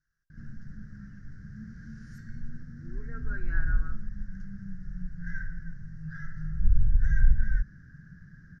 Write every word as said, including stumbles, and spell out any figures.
Юля Боярова.